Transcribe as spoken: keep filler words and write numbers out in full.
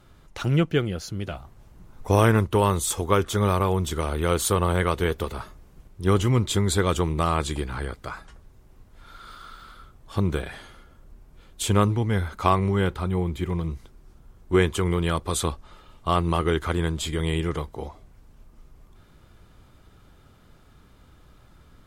당뇨병이었습니다. 과인은 또한 소갈증을 알아온 지가 열서너 해가 됐도다. 요즘은 증세가 좀 나아지긴 하였다. 헌데 지난 봄에 강무에 다녀온 뒤로는 왼쪽 눈이 아파서 안막을 가리는 지경에 이르렀고,